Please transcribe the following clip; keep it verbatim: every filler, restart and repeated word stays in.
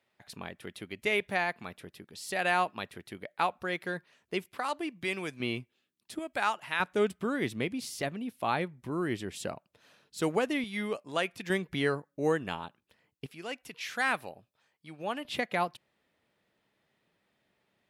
my Tortuga Day Pack, my Tortuga Set Out, my Tortuga Outbreaker. They've probably been with me to about half those breweries, maybe seventy-five breweries or so. So whether you like to drink beer or not, if you like to travel, you want to check out